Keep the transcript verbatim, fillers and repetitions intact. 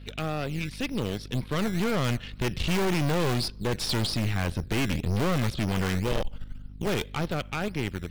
uh, he signals in front of Euron that he already knows that Cersei has a baby. And Euron must be wondering, well, wait, I thought I gave her the